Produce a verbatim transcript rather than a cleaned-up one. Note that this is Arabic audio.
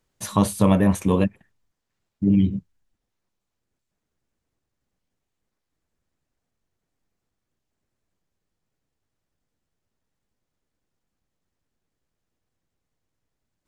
خاصة مدارس لغات يومي.